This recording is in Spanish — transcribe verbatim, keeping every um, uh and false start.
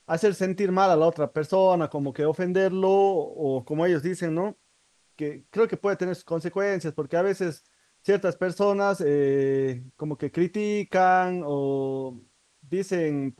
hacer sentir mal a la otra persona, como que ofenderlo o como ellos dicen, ¿no? Que creo que puede tener sus consecuencias, porque a veces ciertas personas eh, como que critican o dicen